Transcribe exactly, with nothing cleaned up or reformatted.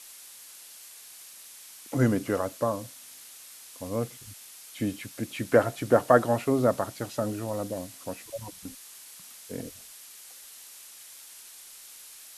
Oui, mais tu rates pas, hein. Franchement, tu, tu, tu peux- tu perds, tu perds pas grand-chose à partir cinq jours là-bas, hein. Franchement, c'est-